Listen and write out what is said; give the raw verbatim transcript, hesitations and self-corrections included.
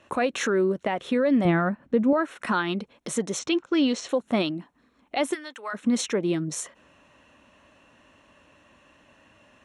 Quite true that here and there, the dwarf kind is a distinctly useful thing, as in the dwarf Nistridiums.